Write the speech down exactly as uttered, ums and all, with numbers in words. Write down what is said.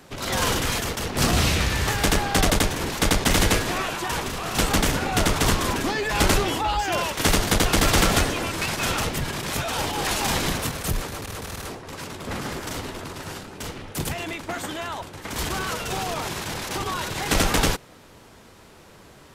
Enemy personnel!